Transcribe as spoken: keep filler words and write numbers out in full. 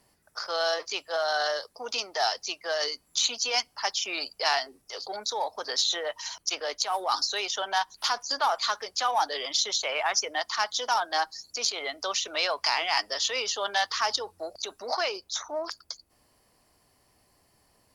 和这个固定的这个区间他去呃工作或者是这个交往，所以说呢他知道他跟交往的人是谁，而且呢他知道呢这些人都是没有感染的，所以说呢他就不就不会出